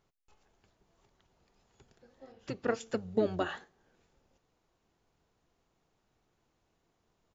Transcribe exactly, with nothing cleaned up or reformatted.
ты просто бомба